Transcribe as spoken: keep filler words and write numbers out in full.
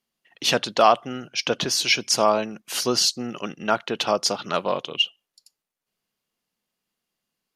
Ich hatte Daten, statistische Zahlen, Fristen und nackte Tatsachen erwartet.